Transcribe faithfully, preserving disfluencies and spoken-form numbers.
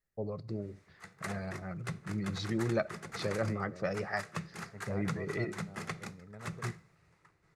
هو برضه آآ مش بيقول لأ، شغّال معاك في أيوه، أي حاجة. أنت طيب عارف أ أصلًا إن إن أنا كنت